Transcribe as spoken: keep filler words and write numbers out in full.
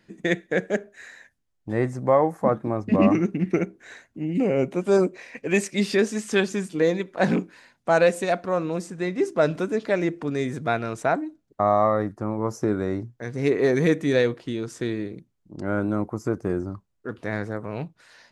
Ladies Bar ou Fátima's Bar? Não, tô dizendo, ele disse que Churches Churches Lane pa- parece a pronúncia de Lisboa. Não tô dizendo que é ali por Lisboa, não, sabe? Ah, então eu vacilei. Re- Retira aí o que você. Ah, não, com certeza. Tem razão.